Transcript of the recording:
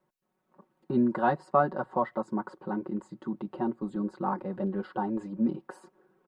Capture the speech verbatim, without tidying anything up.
In Greifswald erforscht das Max-Planck-Institut die Kernfusionslage Wendelstein sieben X.